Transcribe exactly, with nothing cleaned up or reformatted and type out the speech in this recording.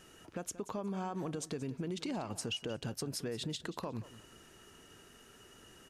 Platz bekommen haben und dass der Wind mir nicht die Haare zerstört hat, sonst wäre ich nicht gekommen.